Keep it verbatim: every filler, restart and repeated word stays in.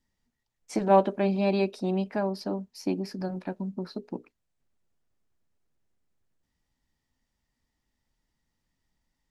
Se volto para engenharia química ou se eu sigo estudando para concurso público.